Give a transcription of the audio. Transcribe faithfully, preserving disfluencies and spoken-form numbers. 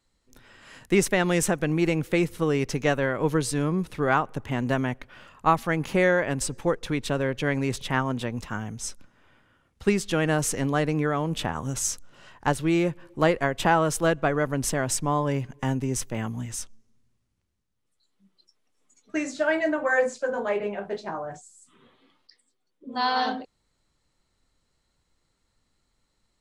These families have been meeting faithfully together over Zoom throughout the pandemic, offering care and support to each other during these challenging times. Please join us in lighting your own chalice as we light our chalice led by Reverend Sarah Smalley and these families. Please join in the words for the lighting of the chalice. Love.